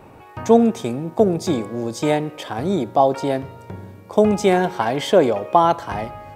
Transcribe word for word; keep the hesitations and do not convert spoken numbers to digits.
中庭共计五间禅意包间，空间还设有吧台、